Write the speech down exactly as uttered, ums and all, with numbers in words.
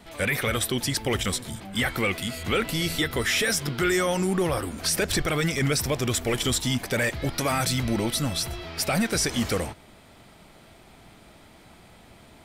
rychle rostoucích společností. Jak velkých? Velkých jako šest bilionů dolarů. Jste připraveni investovat do společností, které utváří budoucnost? Stáhněte si eToro.